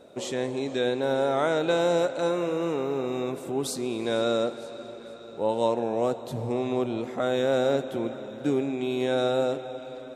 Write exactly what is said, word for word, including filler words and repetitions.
شهدنا على أنفسنا وغرتهم الحياة الدنيا